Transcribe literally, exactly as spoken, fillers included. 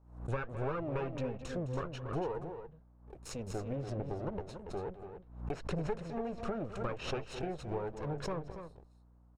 that one may do too much good, exceeds a reasonable limit of good, is convincingly proved by Shakespeare's words and examples.